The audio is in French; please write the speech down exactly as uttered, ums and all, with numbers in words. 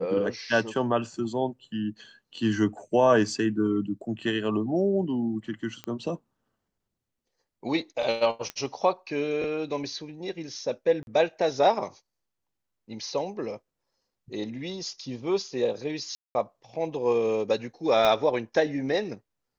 de Euh, la je créature malfaisante qui, qui, je crois, essaye de, de conquérir le monde ou quelque chose comme ça? Oui, alors je crois que dans mes souvenirs, il s'appelle Balthazar, il me semble. Et lui, ce qu'il veut, c'est réussir à prendre, euh, bah, du coup, à avoir une taille humaine